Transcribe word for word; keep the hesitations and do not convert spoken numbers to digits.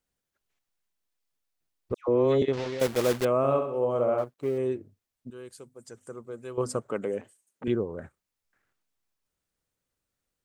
तो ये हो गया गलत जवाब, और आपके जो एक सौ पचहत्तर रुपये थे वो सब कट गए, जीरो हो गए।